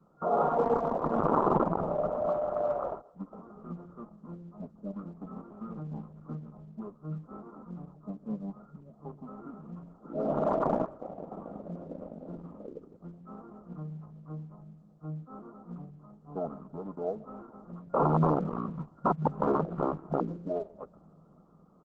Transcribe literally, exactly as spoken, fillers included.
Sorry, is that a dog?